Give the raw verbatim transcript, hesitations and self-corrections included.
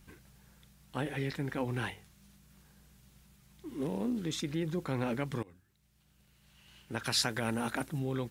ay ayatan ka unay. No, disidido ka nga agabroad. Nakasagana ak at mulong